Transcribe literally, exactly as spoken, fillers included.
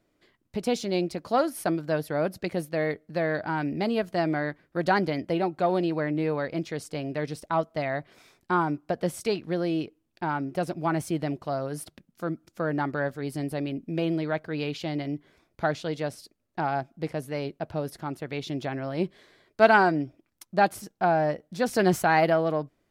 petitioning to close some of those roads because they're they're um, many of them are redundant. They don't go anywhere new or interesting. They're just out there. Um, but the state really um, doesn't want to see them closed for for a number of reasons. I mean, mainly recreation and partially just uh, because they opposed conservation generally. But um, that's uh, just an aside, a little